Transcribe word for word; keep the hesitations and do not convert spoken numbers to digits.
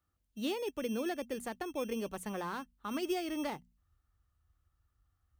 ஏன் இப்படி நூலகத்தில் சத்தம் போடுறீங்க பசங்களா? அமைதியா இருங்க.